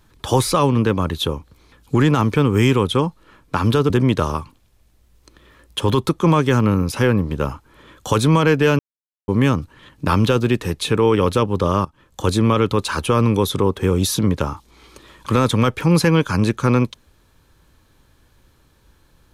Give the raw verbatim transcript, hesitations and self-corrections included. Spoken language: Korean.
더 싸우는데 말이죠. 우리 남편 왜 이러죠? 남자도 됩니다. 저도 뜨끔하게 하는 사연입니다. 거짓말에 대한 보면 남자들이 대체로 여자보다 거짓말을 더 자주 하는 것으로 되어 있습니다. 그러나 정말 평생을 간직하는